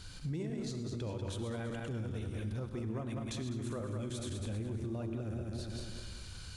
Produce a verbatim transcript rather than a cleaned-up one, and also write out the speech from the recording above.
Mears and the dogs were out early and have been running to and fro most of the day with light loads.